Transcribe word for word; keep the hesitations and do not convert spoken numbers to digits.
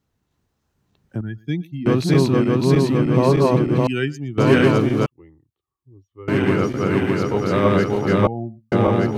And I think he also, also, also, also, also, also, also he raised me very, very, very, very, very, very, very, very, very, very, very,